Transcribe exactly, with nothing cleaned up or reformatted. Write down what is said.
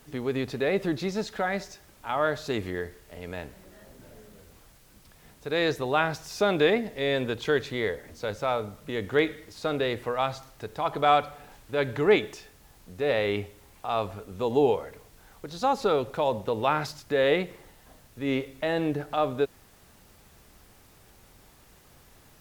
be with you today through Jesus Christ, our Savior. Amen. Today is the last Sunday in the church year, so I thought it would be a great Sunday for us to talk about the great day of the Lord, which is also called the last day, the end of the